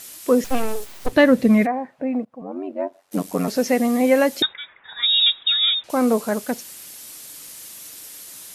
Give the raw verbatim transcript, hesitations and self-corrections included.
pues Wataru tenía a Rin como amiga, no conoce a Serena y a la chica cuando Haruka